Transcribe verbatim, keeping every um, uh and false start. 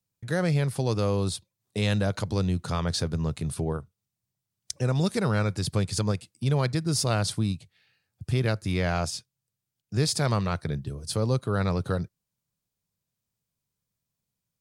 grab a handful of those and a couple of new comics I've been looking for. And I'm looking around at this point because I'm like, you know, I did this last week. I paid out the ass. This time I'm not going to do it. So I look around, I look around.